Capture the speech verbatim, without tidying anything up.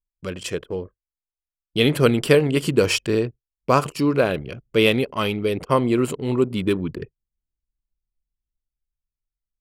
ولی چطور؟ یعنی تونی کرن یکی داشته، وقت جور در میاد و یعنی آین ونتام یه روز اون رو دیده بوده.